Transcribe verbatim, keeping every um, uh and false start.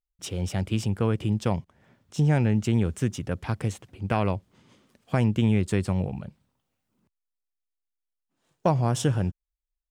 前想提醒各位听众，镜像人间有自己的 Podcast 频道咯，欢迎订阅追踪我们。万华是很